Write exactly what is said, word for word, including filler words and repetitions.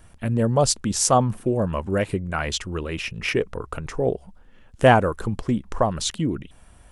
and there must be some form of recognized relationship or control, that or complete promiscuity.